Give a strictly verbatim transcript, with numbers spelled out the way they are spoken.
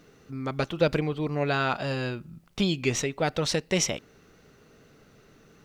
ha battuto al primo turno la eh, Tig sei quattro sette sei.